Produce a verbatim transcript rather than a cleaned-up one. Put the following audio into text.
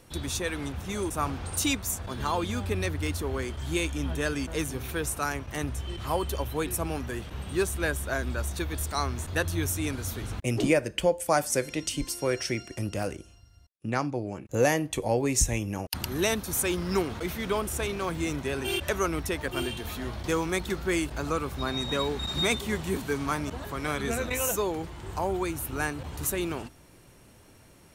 To be sharing with you some tips on how you can navigate your way here in Delhi as your first time, and how to avoid some of the useless and uh, stupid scams that you see in the streets. And here are the top five safety tips for a trip in Delhi. Number one, learn to always say no. Learn to say no. If you don't say no here in Delhi, everyone will take advantage of you. They will make you pay a lot of money. They will make you give them money for no reason. So always learn to say no.